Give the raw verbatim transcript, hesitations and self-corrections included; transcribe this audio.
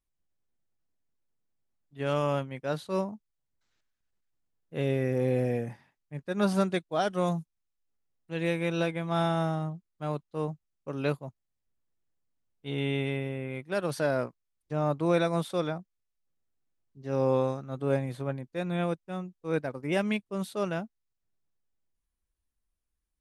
Yo, en mi caso, eh, Nintendo sesenta y cuatro diría que es la que más me gustó por lejos. Y claro, o sea, yo no tuve la consola, yo no tuve ni Super Nintendo ni la cuestión, tuve tardía mi consola,